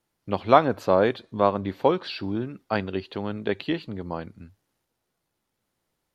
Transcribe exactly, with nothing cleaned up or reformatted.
Noch lange Zeit waren die Volksschulen Einrichtungen der Kirchengemeinden.